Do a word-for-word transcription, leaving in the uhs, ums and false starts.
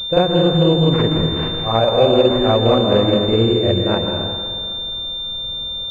That is no consequence. I always have one ready day and night.